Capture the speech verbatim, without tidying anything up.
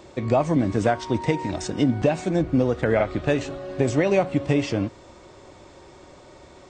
The government is actually taking us, an indefinite military occupation. The Israeli occupation